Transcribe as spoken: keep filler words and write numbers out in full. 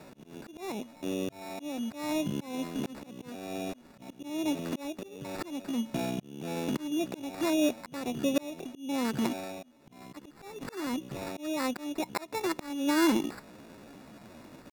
We are going to open up our lungs.